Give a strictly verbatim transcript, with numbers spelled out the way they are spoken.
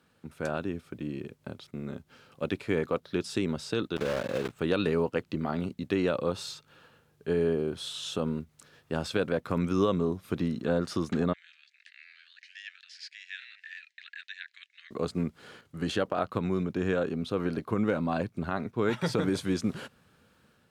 færdige, fordi at sådan, øh, og det kan jeg godt lidt se mig selv, det der, at, for jeg laver rigtig mange idéer også, øh, som jeg har svært ved at komme videre med, fordi jeg altid sådan ender med, jeg ved ikke lige, hvad der skal ske her, eller er det her godt nok? Og sådan, hvis jeg bare kommer ud med det her, jamen så vil det kun være mig, den hang på, ikke? Så hvis vi sådan